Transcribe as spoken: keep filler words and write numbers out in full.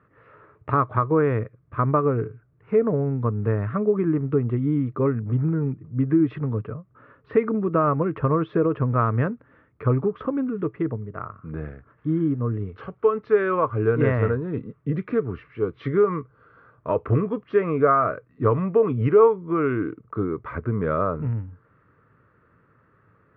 다 과거에 반박을 해놓은 건데 한국일림도 이제 이걸 믿는 믿으시는 거죠. 세금 부담을 전월세로 전가하면 결국 서민들도 피해 봅니다. 네. 이 논리. 첫 번째와 관련해서는 예. 이렇게 보십시오. 지금 어, 봉급쟁이가 연봉 일억을 그 받으면 음.